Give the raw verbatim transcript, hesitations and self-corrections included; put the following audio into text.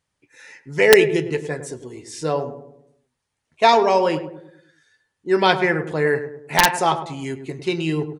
Very good defensively. So, Cal Raleigh, you're my favorite player. Hats off to you. Continue